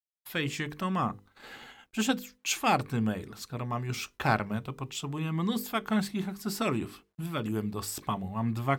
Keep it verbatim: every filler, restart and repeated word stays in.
w fejsie kto ma. Przyszedł czwarty mail. Skoro mam już karmę, to potrzebuję mnóstwa końskich akcesoriów. Wywaliłem do spamu. Mam dwa